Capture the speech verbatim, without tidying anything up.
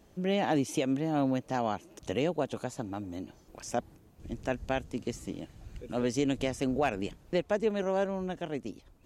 A diciembre hemos estado a tres o cuatro casas más o menos. WhatsApp, en tal parte, qué sé yo. Los vecinos que hacen guardia. Del patio me robaron una carretilla.